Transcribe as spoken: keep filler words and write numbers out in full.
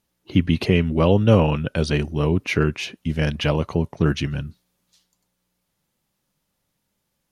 He became well known as a Low Church evangelical clergyman.